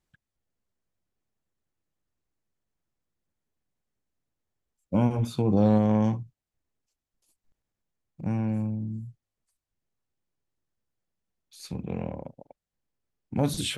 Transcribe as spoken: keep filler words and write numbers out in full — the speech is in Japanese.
ああ、そうだな。うーん、そうだな。まず